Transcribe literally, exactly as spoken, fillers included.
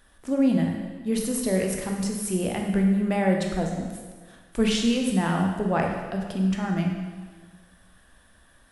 Florina, your sister is come to see and bring you marriage presents, for she is now the wife of King Charming.